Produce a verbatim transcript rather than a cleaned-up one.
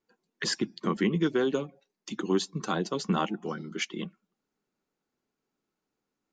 Es gibt nur wenige Wälder, die größtenteils aus Nadelbäumen bestehen.